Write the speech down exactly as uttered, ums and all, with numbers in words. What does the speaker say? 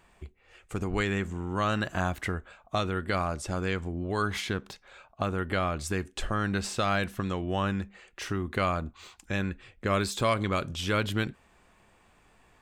for the way they've run after other gods, how they have worshiped other gods. They've turned aside from the one true God. And God is talking about judgment